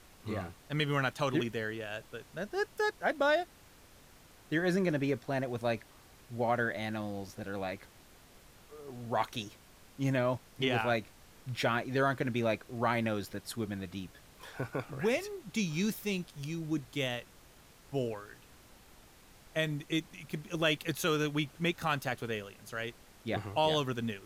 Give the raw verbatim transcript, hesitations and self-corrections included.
Yeah. And maybe we're not totally there, there yet, but that, that, that, I'd buy it. There isn't going to be a planet with, like, water animals that are, like, rocky, you know? Yeah. With, like, giant... There aren't going to be, like, rhinos that swim in the deep. Right. When do you think you would get bored? And it, it could, like, so that we make contact with aliens, right? Yeah. Mm-hmm. All yeah. over the news.